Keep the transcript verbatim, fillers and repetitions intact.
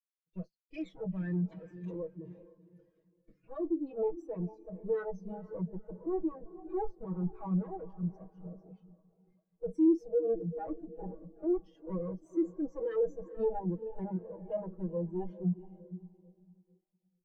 Justification of violence is cowardly. How do we make sense of Young's use of the Foucauldian postmodern power knowledge conceptualization? It seems we need a bifocal approach or a systems analysis dealing with democratization